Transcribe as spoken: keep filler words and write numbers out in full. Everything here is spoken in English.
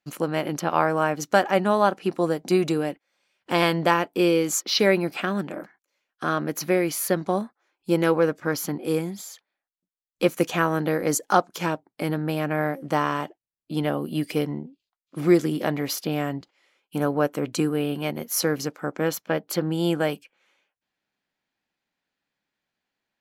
implement into our lives, but I know a lot of people that do do it, and that is sharing your calendar. Um, it's very simple. You know where the person is. If the calendar is upkept in a manner that, you know, you can really understand, you know, what they're doing and it serves a purpose. But to me, like,